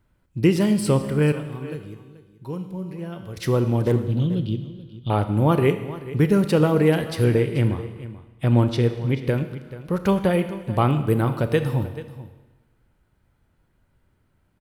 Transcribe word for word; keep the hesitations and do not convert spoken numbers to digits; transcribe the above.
ᱰᱤᱡᱟᱭᱤᱱ ᱥᱚᱯᱷᱴᱣᱭᱟᱨ ᱟᱢ ᱞᱟᱹᱜᱤᱫ ᱜᱚᱱᱯᱚᱱ ᱨᱮᱭᱟᱜ ᱵᱷᱟᱨᱪᱩᱟᱞ ᱢᱚᱰᱮᱞ ᱵᱮᱱᱟᱣ ᱞᱟᱹᱜᱤᱫ ᱟᱨ ᱱᱚᱣᱟ ᱨᱮ ᱵᱤᱰᱟᱹᱣ ᱪᱟᱞᱟᱣ ᱨᱮᱭᱟᱜ ᱪᱷᱟᱹᱲ ᱮ ᱮᱢᱟ, ᱮᱢᱚᱱ ᱪᱮᱫ ᱢᱤᱫᱴᱟᱝ ᱯᱨᱳᱴᱳᱴᱟᱭᱤᱯ ᱵᱟᱝ ᱵᱮᱱᱟᱣ ᱠᱟᱛᱮᱫ ᱦᱚᱸ᱾